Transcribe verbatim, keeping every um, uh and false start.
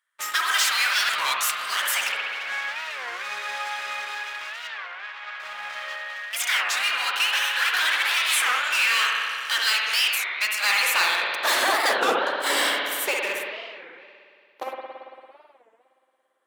I want to show you how it works. One second. Is it actually working? I can't even hear the sound. Yeah. Unlike mates, it's very silent. Say this.